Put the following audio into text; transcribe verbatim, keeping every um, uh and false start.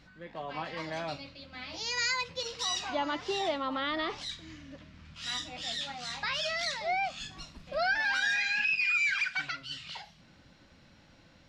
ไปก่อมาเองแล้วกินไอติมไหมนี่มามันกินผมอย่ามาขี้เลยมาม่านะมาเทใส่ถ้วยไว้ไปเลย